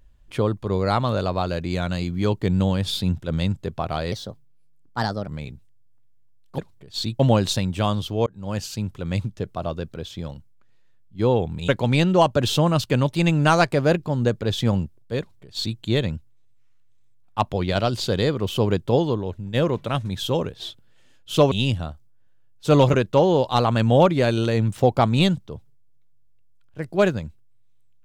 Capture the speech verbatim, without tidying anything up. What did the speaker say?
Echó el programa de la valeriana y vio que no es simplemente para eso, para dormir. Creo que sí, como el Saint John's Wort no es simplemente para depresión. Yo me recomiendo a personas que no tienen nada que ver con depresión, pero que sí quieren apoyar al cerebro, sobre todo los neurotransmisores. Sobre mi hija, se los reto a la memoria, el enfocamiento. Recuerden,